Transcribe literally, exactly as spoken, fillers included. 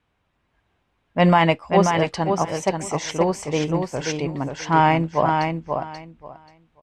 Wenn meine Großeltern auf Sächsisch loslegen, versteht man kein Wort.